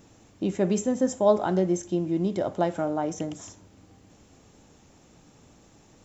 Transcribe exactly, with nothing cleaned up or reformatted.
If your businesses fall under this scheme, you need to apply for a license.